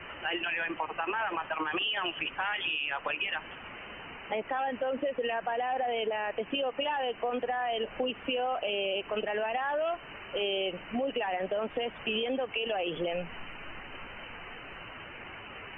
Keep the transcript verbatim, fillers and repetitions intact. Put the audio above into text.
A él no le va a importar nada matarme a mí, a un fiscal y a cualquiera. Estaba entonces la palabra de la testigo clave contra el juicio eh, contra Alvarado, eh, muy clara, entonces pidiendo que lo aíslen.